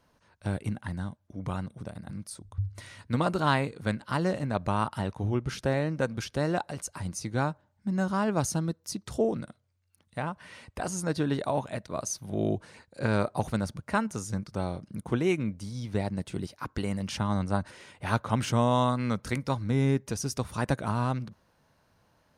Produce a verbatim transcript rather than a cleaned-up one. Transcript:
äh, in einer U-Bahn oder in einem Zug. Nummer drei, wenn alle in der Bar Alkohol bestellen, dann bestelle als einziger Mineralwasser mit Zitrone. Ja, das ist natürlich auch etwas, wo, äh, auch wenn das Bekannte sind oder Kollegen, die werden natürlich ablehnend schauen und sagen, ja komm schon, trink doch mit, das ist doch Freitagabend.